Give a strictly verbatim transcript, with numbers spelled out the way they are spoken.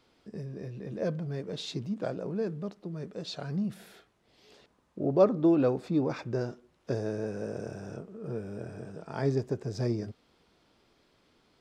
ال ال الأب ما يبقاش شديد على الأولاد برضه، ما يبقاش عنيف. وبرضه لو في واحدة آآ آآ عايزة تتزين